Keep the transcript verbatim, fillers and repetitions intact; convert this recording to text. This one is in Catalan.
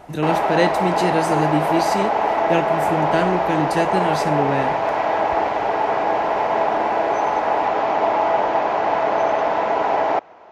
Entre les parets mitgeres de l'edifici hi ha el confrontant localitzat en el celobert.